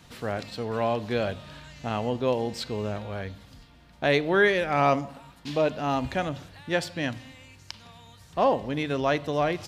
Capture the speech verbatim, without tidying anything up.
fret, so we're all good. Uh, we'll go old school that way. Hey, we're, um, but um, kind of, yes, ma'am. Oh, we need to light the lights.